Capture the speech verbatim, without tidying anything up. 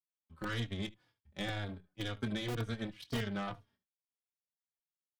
gravy. And, you know, if the name doesn't interest you enough,